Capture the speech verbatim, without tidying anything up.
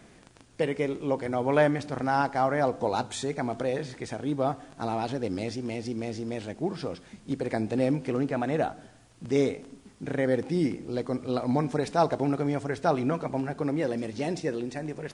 perquè el que no volem és tornar a caure al col·lapse que hem après, que s'arriba a la base de més i més i més i més recursos, i perquè entenem que l'única manera de revertir el món forestal cap a una economia forestal i no cap a una economia de l'emergència de l'incendi forestal